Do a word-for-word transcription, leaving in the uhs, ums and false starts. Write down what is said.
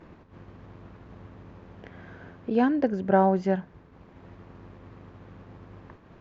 яндекс браузер